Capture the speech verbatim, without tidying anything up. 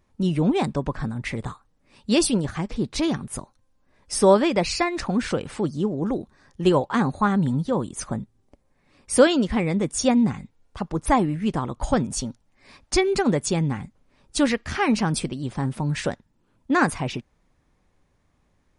你永远都不可能知道。也许你还可以这样走，所谓的山重水复疑无路，柳暗花明又一村。所以你看，人的艰难它不在于遇到了困境，真正的艰难就是看上去的一帆风顺，那才是